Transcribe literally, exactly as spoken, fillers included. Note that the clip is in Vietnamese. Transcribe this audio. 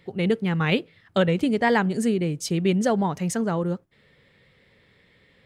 cũng đến được nhà máy. Ở đấy thì người ta làm những gì để chế biến dầu mỏ thành xăng dầu được?